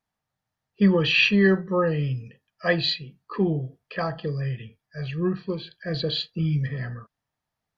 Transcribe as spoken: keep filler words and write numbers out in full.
He was sheer-brained, icy, cool, calculating, as ruthless as a steam-hammer.